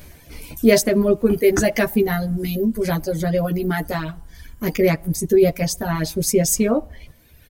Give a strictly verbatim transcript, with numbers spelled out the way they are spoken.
I estem molt contents de que finalment vosaltres us hagueu animat a, a crear, a constituir aquesta associació.